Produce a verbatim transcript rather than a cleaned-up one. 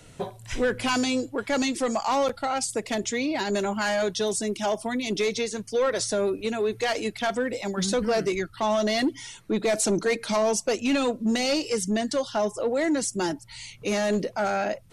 We're coming we're coming from all across the country. I'm in Ohio, Jill's in California, and J J's in Florida. So, you know, we've got you covered, and we're mm-hmm. so glad that you're calling in. We've got some great calls. But, you know, May is Mental Health Awareness Month. And uh,